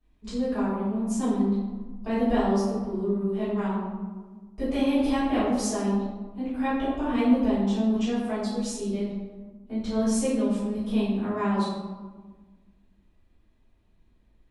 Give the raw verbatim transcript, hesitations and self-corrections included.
to the garden when summoned by the bells the Boolooroo had rung. But they had kept out of sight, and crept up behind the bench on which our friends were seated, until a signal from the king aroused